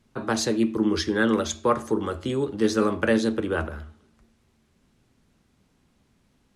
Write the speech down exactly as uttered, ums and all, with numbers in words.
Va seguir promocionant l'esport formatiu des de l'empresa privada.